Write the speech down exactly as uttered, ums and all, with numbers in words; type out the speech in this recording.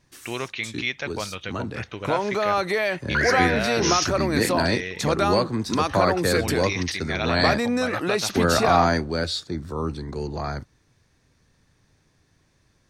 futuro, quien quita cuando te compres tu gráfica. 건강하게 오랑지 마카롱에서 저당 마카롱 세트. 맛있는 레시피 취향.